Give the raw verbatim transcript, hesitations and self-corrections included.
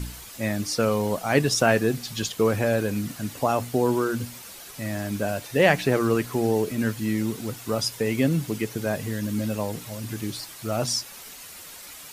And so I decided to just go ahead and, and plow forward. And uh, today I actually have a really cool interview with Russ Fagan. We'll get to that here in a minute. I'll, I'll introduce Russ.